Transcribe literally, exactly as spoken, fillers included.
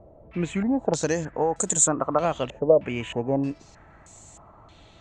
Mas'uuliyiin sare oo ka tirsan dhaqdhaqaaqa al-shabaab ayay sheegeen